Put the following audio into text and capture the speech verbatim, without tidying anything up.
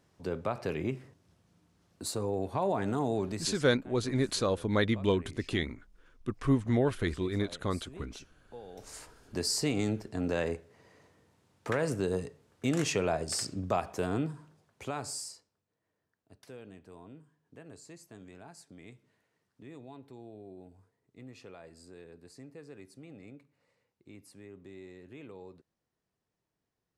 The battery. So how I know this, this event was in itself a mighty blow to the king, but proved more fatal in its consequence. The synth, and I press the initialize button, plus I turn it on, then the system will ask me, do you want to initialize uh, the synthesizer? It's meaning it will be reload